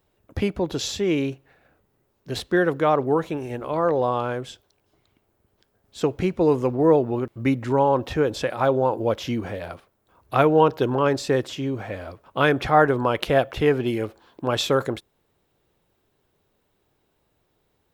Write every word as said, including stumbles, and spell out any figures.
people to see the Spirit of God working in our lives, so people of the world will be drawn to it and say, I want what you have. I want the mindsets you have. I am tired of my captivity of my circumstances.